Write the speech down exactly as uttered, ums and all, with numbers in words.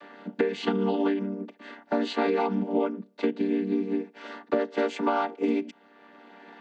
This morning, as I am wont to do, but as my age